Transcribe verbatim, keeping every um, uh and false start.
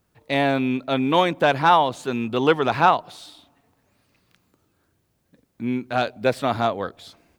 and anoint that house and deliver the house. Uh, that's not how it works.